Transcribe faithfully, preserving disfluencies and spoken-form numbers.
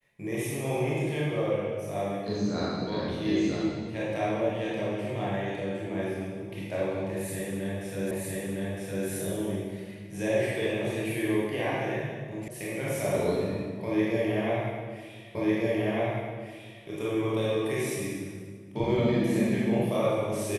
nesse momento de agora, sabe? Exato, cara, Porque exato. já tava, já tava demais, já tava demais o, o que tava acontecendo, né? Nessa eleição e zero esperança, a gente virou piada, né? Isso é engraçado. Quando Foi. ele, quando ele ganhar, quando ele ganhar, eu também vou estar enlouquecido. Pô, meu amigo, sempre bom falar com você.